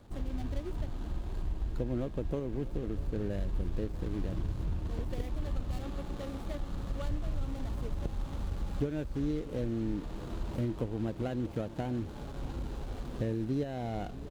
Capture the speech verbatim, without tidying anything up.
¿Salir una entrevista? Como no, con todo gusto se le contesto, digamos. Me gustaría que me contara un poquito de usted, ¿cuándo y dónde nació? Yo nací en, en Cojumatlán, Michoacán, el día